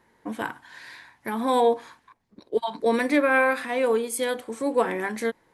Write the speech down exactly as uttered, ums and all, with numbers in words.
想法。然后我我们这边儿还有一些图书馆员之。